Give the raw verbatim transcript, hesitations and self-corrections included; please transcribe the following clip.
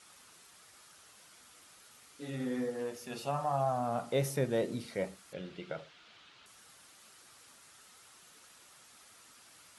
Eh, se llama S D I G el ticker.